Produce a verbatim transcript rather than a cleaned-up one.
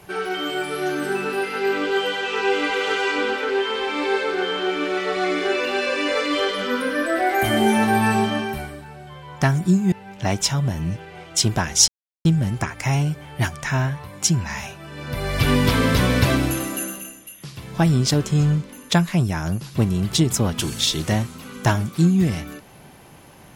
当音乐来敲门，请把心门打开，让它进来。欢迎收听张汉阳为您制作主持的《当音乐